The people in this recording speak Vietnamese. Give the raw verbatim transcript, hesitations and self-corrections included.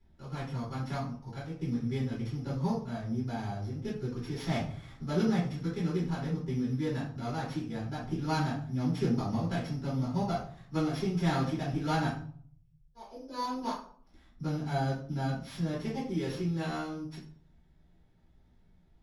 Vai trò quan trọng của các cái tình nguyện viên ở cái trung tâm Hope à, như bà Diễn Tuyết vừa có chia sẻ. Và lúc này chúng tôi kết nối điện thoại với một tình nguyện viên ạ, à, đó là chị Đặng Thị Loan ạ, à, nhóm trưởng bảo mẫu tại trung tâm Hope ạ. À. Vâng ạ, xin chào chị Đặng Thị Loan ạ. À. Dạ, em chào anh ạ. Vâng, à, trước hết thì xin uh,